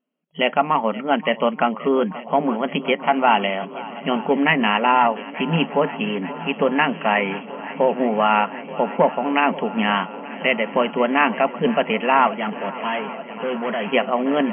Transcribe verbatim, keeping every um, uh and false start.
และก็มาหดเงื่อนแต่ตอนกลางคืนของมื้อวันที่เจ็ดธันวาแล้วย้อนกลุ่มนายหน้าลาวที่มีผัวจีนที่ต้นนางไก่พอฮู้ว่าครอบครัวของนางถูกยากและได้ปล่อยตัวนางกลับคืนประเทศลาวอย่างปลอดภัยโดยบ่ได้เรียกเอาเงิน